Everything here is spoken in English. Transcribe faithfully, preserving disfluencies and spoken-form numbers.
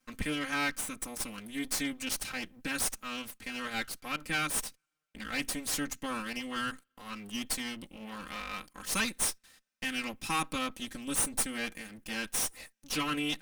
on Paler Hacks. That's also on YouTube. Just type Best of Paler Hacks Podcast in your iTunes search bar or anywhere on YouTube or uh, our sites, and it'll pop up. You can listen to it and get Johnny